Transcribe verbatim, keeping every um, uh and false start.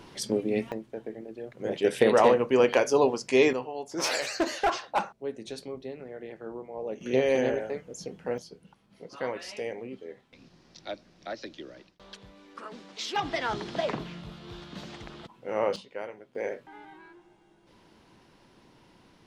next movie I think that they're gonna do. And then J K Rowling will be like, Godzilla was gay the whole time. Wait, they just moved in and they already have her room all like pink yeah, and everything? That's impressive. It's kind of like Stan Lee there. I, I think you're right. I'm jumping on there. Oh, she got him with that.